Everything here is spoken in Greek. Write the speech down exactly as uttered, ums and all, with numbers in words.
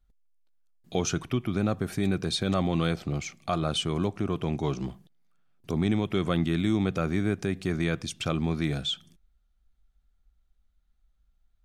Ως εκ τούτου δεν απευθύνεται σε ένα μόνο έθνος, αλλά σε ολόκληρο τον κόσμο. Το μήνυμα του Ευαγγελίου μεταδίδεται και δια της ψαλμοδίας.